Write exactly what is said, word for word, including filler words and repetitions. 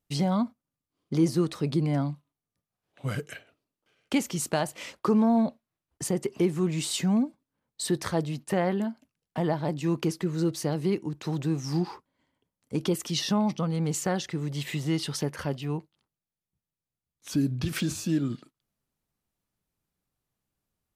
Viens, les autres Guinéens. Ouais. Qu'est-ce qui se passe? Comment cette évolution se traduit-elle à la radio? Qu'est-ce que vous observez autour de vous? Et qu'est-ce qui change dans les messages que vous diffusez sur cette radio? C'est difficile